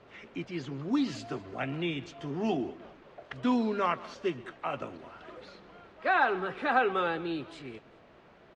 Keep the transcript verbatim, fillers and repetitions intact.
It is wisdom one needs to rule. Do not think otherwise. Calma, calma, amici.